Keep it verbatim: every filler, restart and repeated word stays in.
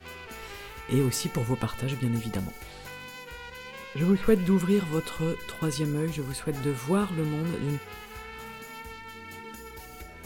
et aussi pour vos partages bien évidemment. Je vous souhaite d'ouvrir votre troisième œil, je vous souhaite de voir le monde d'une